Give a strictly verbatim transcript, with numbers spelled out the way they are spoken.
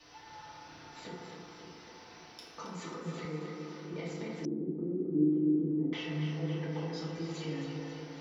Consequently, we expect a great rate of infection over the course of this journey.